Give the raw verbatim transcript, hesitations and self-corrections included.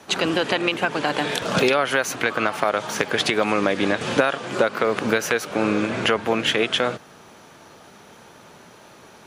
Și când termin facultatea? Eu aș vrea să plec în afară, se câștigă mult mai bine. Dar dacă găsesc un job bun și aici,